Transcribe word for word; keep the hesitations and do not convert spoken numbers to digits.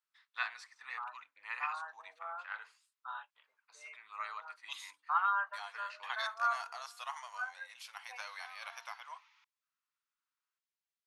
لأ ناس كتير هي بتقول إن هي ريحة ذكوري، فمش عارف حسيت إن رأي والدتي يعني فيها شوية. حاجات أنا أنا الصراحة ما باميلش ناحيتها أوي، يعني هي ريحتها حلوة.